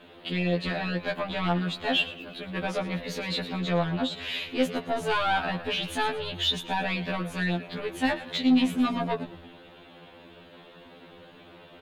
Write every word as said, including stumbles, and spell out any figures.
Takie, taką działalność też, gdy gazownia wpisuje się w tą działalność. Jest to poza Pyrzycami przy Starej Drodze Trójce, czyli miejsce mamowo